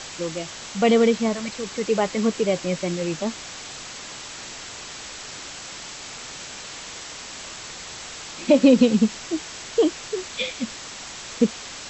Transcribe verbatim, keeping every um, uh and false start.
लोग हैं। बड़े-बड़े शहरों में छोटी-छोटी बातें होती रहती हैं सेन्योरिटा।